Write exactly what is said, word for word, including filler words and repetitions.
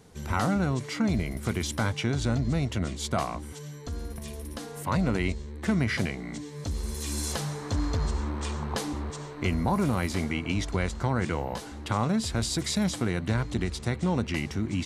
parallel training for dispatchers and maintenance staff. Finally, commissioning. In modernising the East-West Corridor, Thales has successfully adapted its technology to East